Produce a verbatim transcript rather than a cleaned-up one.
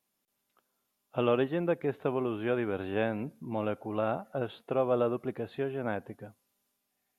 A l'origen d'aquesta evolució divergent molecular es troba la duplicació genètica.